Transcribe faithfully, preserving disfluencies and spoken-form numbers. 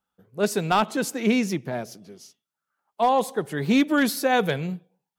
Listen, not just the easy passages. All Scripture. Hebrews seven